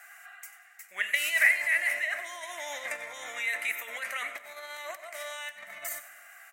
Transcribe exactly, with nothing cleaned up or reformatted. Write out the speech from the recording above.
واللي يبعد على حبابو يا كيف هو ترمطان